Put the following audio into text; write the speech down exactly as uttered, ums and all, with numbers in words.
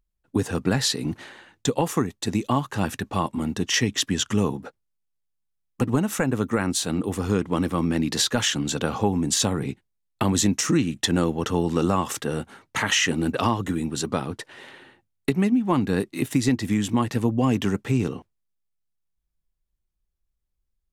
with her blessing, to offer it to the archive department at Shakespeare's Globe. But when a friend of her grandson overheard one of our many discussions at her home in Surrey, and was intrigued to know what all the laughter, passion and arguing was about, it made me wonder if these interviews might have a wider appeal.